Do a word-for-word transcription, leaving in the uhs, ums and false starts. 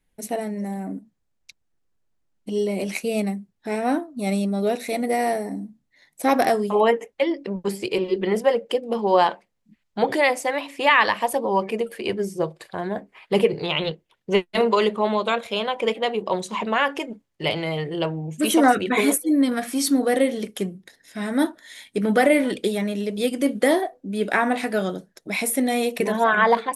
مثلا ال- الخيانة، فاهمة يعني موضوع الخيانة ده صعب قوي. هو ال- بصي ال- بالنسبة للكذب، هو ممكن اسامح فيه على حسب هو كذب في ايه بالظبط، فاهمة؟ لكن يعني زي ما بقولك، هو موضوع الخيانة كده كده بيبقى مصاحب معاه كذب، لان لو في بصي شخص ما بيخون بحس مثلا. ان مفيش مبرر للكذب، فاهمة؟ المبرر يعني اللي بيكذب ده بيبقى عمل حاجة غلط، بحس ان هي كده ما هو على بصراحة.